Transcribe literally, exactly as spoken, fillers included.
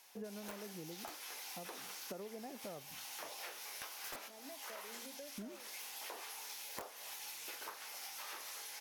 General knowledge मिलेगी। आप करोगे ना ऐसा? आप मैं करूँगी तो